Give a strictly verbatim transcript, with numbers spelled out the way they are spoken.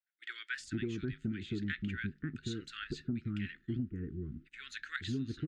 We do our best to make sure the information is accurate, but sometimes we can get it wrong. If you want to correct us on